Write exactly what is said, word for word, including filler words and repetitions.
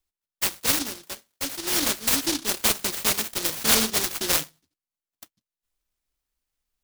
Actualmente es una de las más importantes centros comerciales de la ciudad.